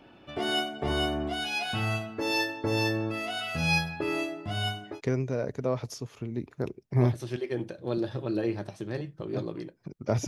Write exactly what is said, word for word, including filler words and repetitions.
كده انت كده واحد صفر ليك. ها واحد صفر ليك انت ولا ولا ايه؟ هتحسبها لي؟ طب يلا بينا.